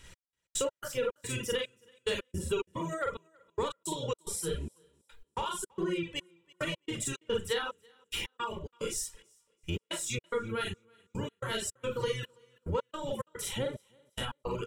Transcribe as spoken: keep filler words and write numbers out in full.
So let's get to today's subject. The rumor of Russell Wilson possibly being traded to the Dallas Cowboys. Yes, you heard me right. The rumor has circulated well over ten now.